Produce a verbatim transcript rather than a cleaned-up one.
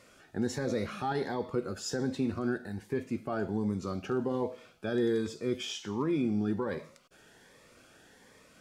And this has a high output of one thousand seven hundred fifty-five lumens on turbo. That is extremely bright.